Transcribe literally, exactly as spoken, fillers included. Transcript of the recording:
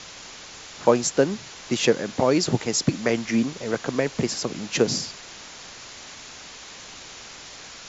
For instance, they should have employees who can speak Mandarin and recommend places of interest.